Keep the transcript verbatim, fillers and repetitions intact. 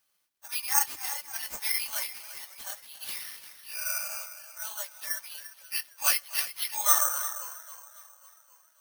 I mean, yeah, it's good, but it's very, like, Kentucky. Yeah. Real, like, derby. It, like, if people are